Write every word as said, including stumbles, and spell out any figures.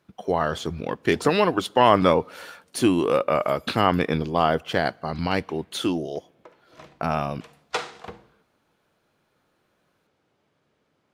acquire some more picks. I want to respond though to a, a comment in the live chat by Michael Toole. Um,